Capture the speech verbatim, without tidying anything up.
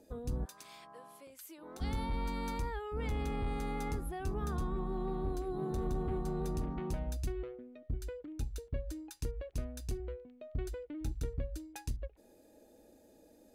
The face you wear is the wrong.